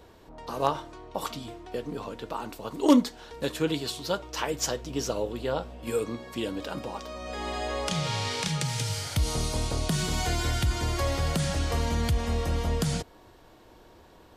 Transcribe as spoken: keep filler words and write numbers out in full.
Aber auch die werden wir heute beantworten. Und natürlich ist unser Teilzeitdinosaurier Jürgen wieder mit an Bord.